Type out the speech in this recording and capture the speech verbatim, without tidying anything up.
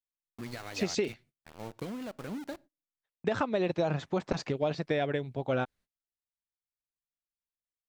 Ya va, ya sí, va. sí. ¿Cómo es la pregunta? Déjame leerte las respuestas, que igual se te abre un poco la...